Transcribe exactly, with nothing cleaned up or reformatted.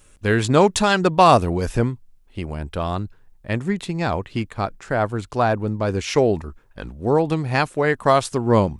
"There's no time to bother with him," he went on, and reaching out he caught Travers Gladwin by the shoulder and whirled him halfway across the room.